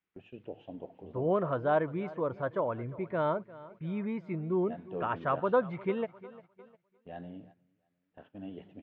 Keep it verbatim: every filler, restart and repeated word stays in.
दोन हजार वीस वर्साच्या ऑलिम्पिकांत पी व्ही सिंधून कांशा पदक जिखिल्लें.